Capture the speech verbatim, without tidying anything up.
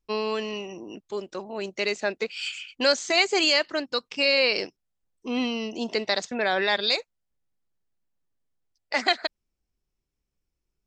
Un punto muy interesante. No sé, sería de pronto que mm, intentaras primero hablarle.